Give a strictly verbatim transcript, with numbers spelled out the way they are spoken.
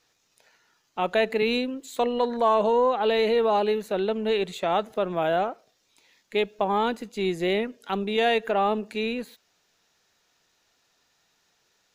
आका करीम सल्लल्लाहु अलैहि वसल्लम ने इरशाद फरमाया कि पांच चीज़ें अंबिया इकराम की